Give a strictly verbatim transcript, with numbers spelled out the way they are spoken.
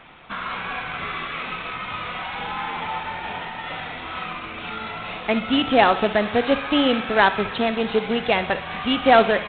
And details have been such a theme throughout this championship weekend, but details are